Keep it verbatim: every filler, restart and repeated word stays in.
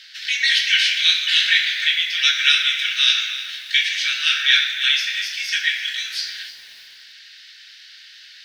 Primește ajutorul proiectul primitul la Grand Internal, căci jandarul acum este deschis pe toți.